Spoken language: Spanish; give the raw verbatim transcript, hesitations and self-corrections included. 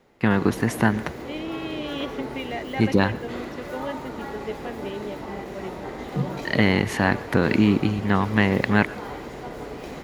que me gustes tanto. Eh, sí, la, la Y ya, recuerdo mucho como antojitos de pandemia, como por esa época. exacto, y, y no, me, me